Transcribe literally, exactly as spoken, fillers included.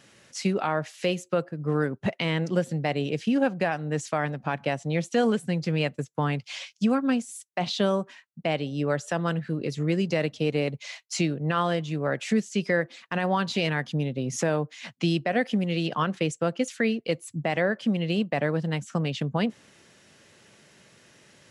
to our Facebook group. And listen, Betty, if you have gotten this far in the podcast and you're still listening to me at this point, you are my special Betty. You are someone who is really dedicated to knowledge. You are a truth seeker, and I want you in our community. So the Better Community on Facebook is free. It's Better Community, better with an exclamation point.